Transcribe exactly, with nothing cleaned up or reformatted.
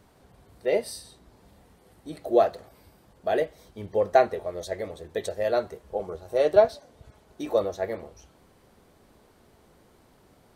tres y cuatro, ¿vale? Importante cuando saquemos el pecho hacia adelante, hombros hacia detrás, y cuando saquemos